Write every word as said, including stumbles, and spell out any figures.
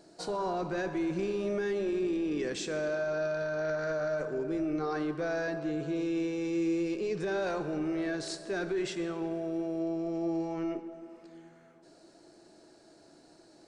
أصاب به من يشاء من عباده إذا هم يستبشرون